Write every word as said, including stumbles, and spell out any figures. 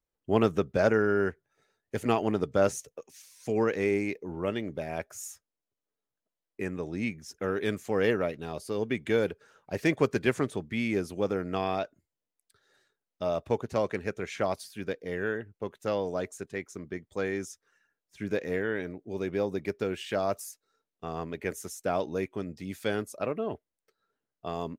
one of the better, if not one of the best four A running backs in the leagues or in four A right now. So it'll be good. I think what the difference will be is whether or not uh, Pocatello can hit their shots through the air. Pocatello likes to take some big plays through the air, and will they be able to get those shots um, against the stout Lakeland defense? I don't know. Um,